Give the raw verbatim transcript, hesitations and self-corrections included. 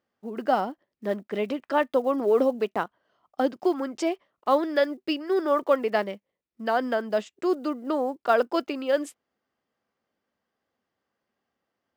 ಹುಡ್ಗ ನನ್ credit card ತಗೊಂಡ್ ಓಡ್ಹೋಗ್ಬಿಟ್ಟ. ಅದ್ಕೂ ಮುಂಚೆ ಅವ್ನ್ ನನ್ ಪಿನ್ನೂ ನೋಡ್ಕೊಂಡಿದಾನೆ. ನಾನ್ ನಂದಷ್ಟೂ ದುಡ್ನೂ ಕಳ್ಕೊತೀನಿ ಅನ್ಸ್